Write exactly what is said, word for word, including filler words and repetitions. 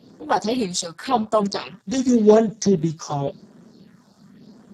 và thể hiện sự không tôn trọng. Do you want to be called